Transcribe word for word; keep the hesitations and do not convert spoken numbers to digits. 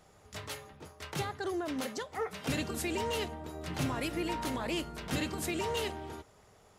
क्या करूं मैं, मर जाऊं? मेरी कोई फीलिंग नहीं है, तुम्हारी फीलिंग तुम्हारी, मेरी कोई फीलिंग नहीं है।